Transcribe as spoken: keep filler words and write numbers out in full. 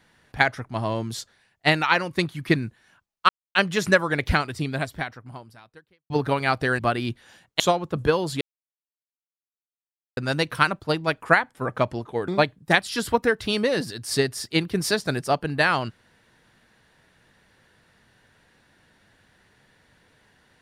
Patrick Mahomes. And I don't think you can... I'm just never going to count a team that has Patrick Mahomes out. They're capable of going out there and buddy. I saw with the Bills, and then they kind of played like crap for a couple of quarters. Like, that's just what their team is. It's it's inconsistent. It's up and down.